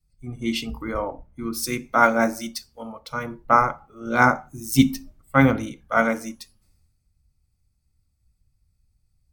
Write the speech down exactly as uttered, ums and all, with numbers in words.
in Haitian Creole. You will say parasite one more time. Parasite. Finally, parasite.